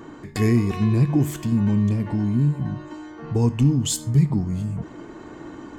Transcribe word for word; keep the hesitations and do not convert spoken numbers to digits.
غیر نگفتیم و نگوییم با دوست بگوییم.